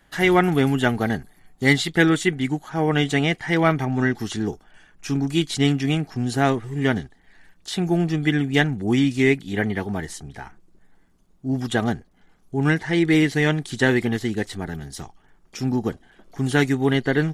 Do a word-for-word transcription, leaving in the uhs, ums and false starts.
타이완 외무장관은 낸시 펠로시 미국 하원의장의 타이완 방문을 구실로 중국이 진행 중인 군사훈련은 침공 준비를 위한 모의계획 일환이라고 말했습니다. 우 부장은 오늘 타이베이에서 연 기자회견에서 이같이 말하면서 중국은 군사규범에 따른